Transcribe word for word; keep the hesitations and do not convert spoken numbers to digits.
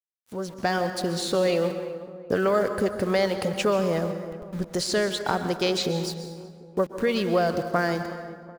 was bound to the soil. The Lord could command and control him, but the serf's obligations were pretty well defined.